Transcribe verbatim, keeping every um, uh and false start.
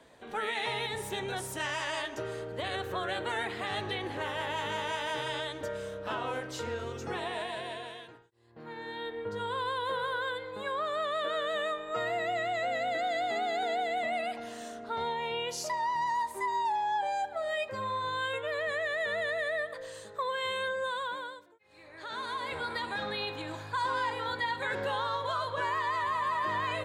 Prints in the sand, they're forever hand in hand, our children. And on your way, I shall see my garden where love. I will never leave you, I will never go.